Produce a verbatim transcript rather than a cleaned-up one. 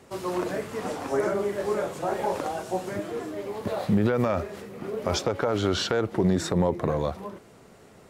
Miljana, a šta kaže šerpu nisam oprala?